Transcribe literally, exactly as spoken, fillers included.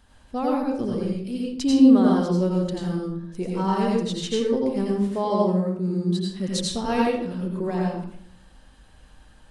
Far up the lake, eighteen miles above the town, the eye of this cheerful camp follower of Boone's had spied out a grab.